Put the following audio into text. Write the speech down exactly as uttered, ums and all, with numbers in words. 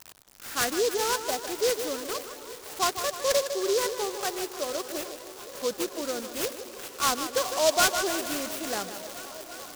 হারিয়ে যাওয়া প্যাকেজের জন্য হঠাৎ করে কুরিয়ার কোম্পানির তরফে ক্ষতিপূরণ পেয়ে আমি তো অবাক হয়ে গিয়েছিলাম।